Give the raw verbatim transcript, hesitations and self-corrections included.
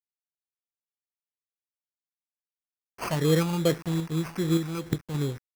శరీరమును బట్టి క్రీస్తు వీరిలో పుట్టెను.